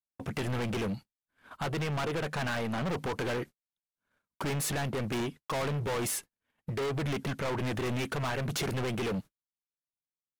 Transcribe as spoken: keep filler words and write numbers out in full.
പെട്ടിരുന്നുവെങ്കിലും അതിനെ മറികടക്കാനായെന്നാണ് റിപ്പോർട്ടുകൾ. Queensland M P Colin boys David little പ്രൌഡിനെതിരെ നീക്കം ആരംഭിച്ചിരുന്നുവെങ്കിലും